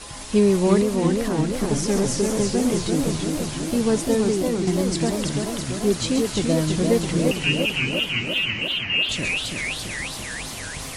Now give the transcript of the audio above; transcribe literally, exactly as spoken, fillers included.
He rewarded mankind for the services they rendered to him. He was their leader and instructor. He achieved for them the victory.